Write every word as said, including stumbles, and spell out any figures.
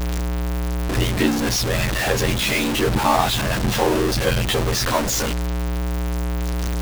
The businessman has a change of heart and follows her to Wisconsin.